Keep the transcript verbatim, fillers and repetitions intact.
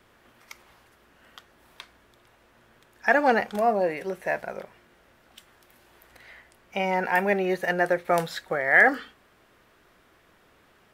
I don't want to, well, let's add another one. And I'm going to use another foam square.